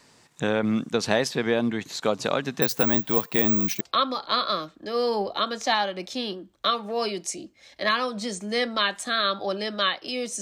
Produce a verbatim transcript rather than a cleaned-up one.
Das heißt, wir werden durch das ganze Alte Testament durchgehen. I'm a, uh-uh, no, I'm a child of the King. I'm royalty. And I don't just lend my time or lend my ears to